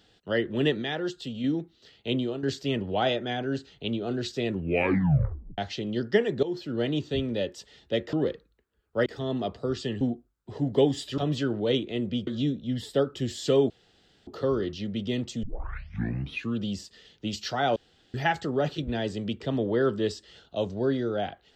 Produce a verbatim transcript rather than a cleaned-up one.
right? When it matters to you and you understand why it matters and you understand why action, you're going to go through anything that's that through it, right? Become a person who who goes through, comes your way, and be you you start to sow courage. You begin to through these these trials. You have to recognize and become aware of this, of where you're at.